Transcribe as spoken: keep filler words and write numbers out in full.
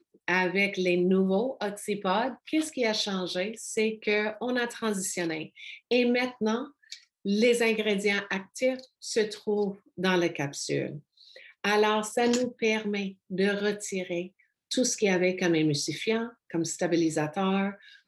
avec les nouveaux Oxypods, qu'est-ce qui a changé? C'est qu'on a transitionné. Et maintenant, les ingrédients actifs se trouvent dans la capsule. Alors, ça nous permet de retirer tout ce qu'il y avait comme émulsifiant, comme stabilisateur